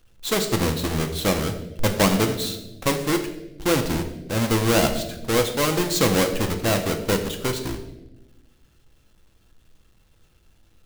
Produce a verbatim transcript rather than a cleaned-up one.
Sustenance in midsummer, abundance, comfort, plenty, and the rest, corresponding somewhat to the Catholic Corpus Christi.